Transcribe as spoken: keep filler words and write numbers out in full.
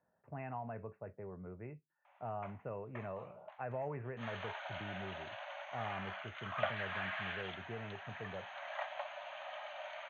plan all my books like they were movies. Um, so, you know, I've always written my books to be movies. Um, it's just been something I've done from the very beginning. It's something that